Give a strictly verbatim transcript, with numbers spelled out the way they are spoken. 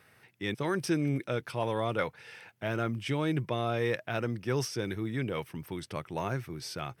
in Thornton, uh, Colorado. And I'm joined by Adam Gilson, who you know from Foos Talk Live, who's uh,